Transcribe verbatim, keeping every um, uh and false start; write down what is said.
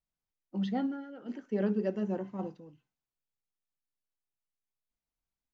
المشكلة ان انا لو قلت اختيارات بجد هتعرفها على طول.